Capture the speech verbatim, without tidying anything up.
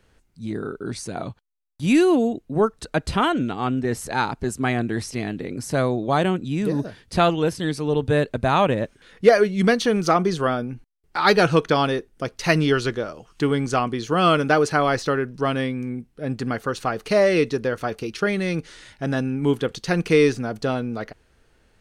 year or so. You worked a ton on this app, is my understanding. So why don't you yeah. tell the listeners a little bit about it? Yeah, you mentioned Zombies Run. I got hooked on it like ten years ago doing Zombies Run. And that was how I started running and did my first five K. I did their five K training and then moved up to ten Ks. And I've done like